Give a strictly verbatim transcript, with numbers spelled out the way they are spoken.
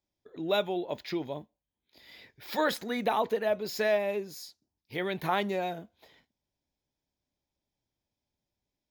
level of tshuva. Firstly, the Alter Rebbe says here in Tanya,